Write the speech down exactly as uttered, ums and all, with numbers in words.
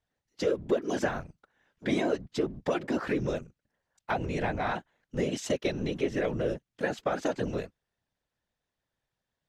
जोबोद मोजां, बेयो जोबोद गोख्रैमोन। आंनि राङा नै सेकेन्डनि गेजेरावनो ट्रेन्सफार जादोंमोन।